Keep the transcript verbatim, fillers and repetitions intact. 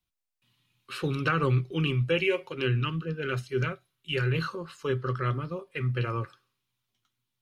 Fundaron un imperio con el nombre de la ciudad y Alejo fue proclamado emperador.